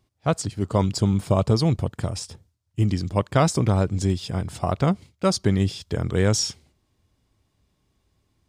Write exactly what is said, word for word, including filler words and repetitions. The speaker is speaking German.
Herzlich willkommen zum Vater-Sohn-Podcast. In diesem Podcast unterhalten sich ein Vater, das bin ich, der Andreas,